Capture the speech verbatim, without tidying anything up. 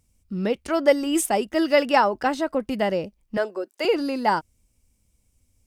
ಮೆಟ್ರೋದಲ್ಲಿ ಸೈಕಲ್‌ಗಳ್ಗೆ ಅವ್ಕಾಶ ಕೊಟ್ಟಿದಾರೆ, ನಂಗೊತ್ತೇ ಇರ್ಲಿಲ್ಲ.